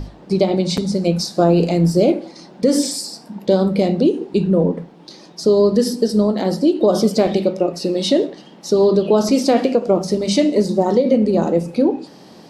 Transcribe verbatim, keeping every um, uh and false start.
the dimensions in x, y and z, this term can be ignored. So this is known as the quasi-static approximation. So the quasi-static approximation is valid in the R F Q